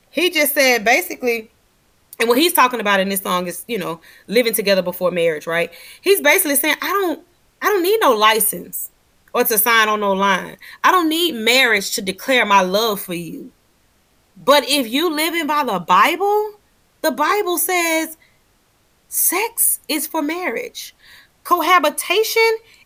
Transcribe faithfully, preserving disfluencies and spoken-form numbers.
He just said basically, and what he's talking about in this song is, you know, living together before marriage, right? He's basically saying, I don't, I don't need no license or to sign on no line. I don't need marriage to declare my love for you. But if you living by the Bible, the Bible says sex is for marriage. Cohabitation